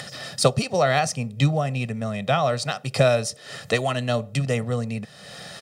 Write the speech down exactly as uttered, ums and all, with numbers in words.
So people are asking, do I need a million dollars? Not because they want to know, do they really need